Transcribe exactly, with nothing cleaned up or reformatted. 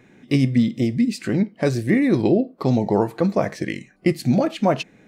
A B A B string has very low Kolmogorov complexity. It's much much